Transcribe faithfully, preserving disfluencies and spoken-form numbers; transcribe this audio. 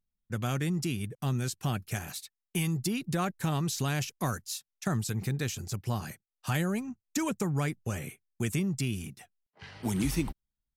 about Indeed on this podcast. Indeed.com slash arts. Terms and conditions apply. Hiring? Do it the right way with Indeed. When you think